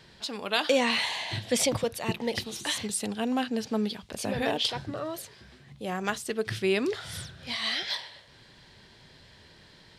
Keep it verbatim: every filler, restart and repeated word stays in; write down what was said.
Oder? Ja, ein bisschen kurzatmig. Ich muss das ein bisschen ranmachen, dass man mich auch besser hört. Zieh mal meine Schlappen aus. Ja, mach's dir bequem. Ja.